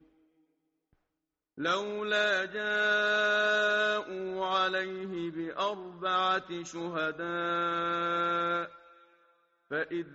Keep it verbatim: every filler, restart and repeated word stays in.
لولا جاءوا عليه بأربعة شهداء فإذ